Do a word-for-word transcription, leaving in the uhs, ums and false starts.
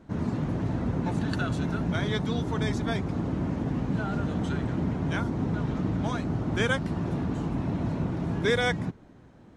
Op vliegtuig zitten. Ben je doel voor deze week? Ja, dat ook zeker. Ja? Ja, mooi. Dirk? Dirk?